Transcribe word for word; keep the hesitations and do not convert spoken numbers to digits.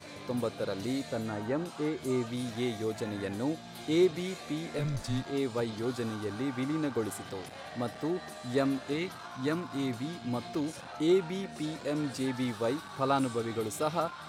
ಹತ್ತೊಂಬತ್ತರಲ್ಲಿ ತನ್ನ M A A V A ಯೋಜನೆಯನ್ನು A B P M G A Y ಯೋಜನೆಯಲ್ಲಿ ವಿಲೀನಗೊಳಿಸಿತು ಮತ್ತು M A, M A V ಮತ್ತು A B P M J B Y ಫಲಾನುಭವಿಗಳು ಸಹ